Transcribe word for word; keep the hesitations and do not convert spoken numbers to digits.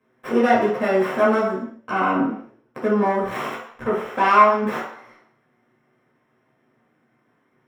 I say that because some of um, the most profound